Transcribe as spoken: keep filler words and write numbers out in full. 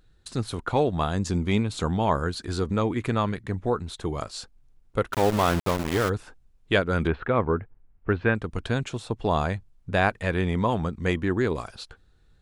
The existence of coal mines in Venus or Mars is of no economic importance to us, but coal mines on the Earth, yet undiscovered, present a potential supply that at any moment may be realized.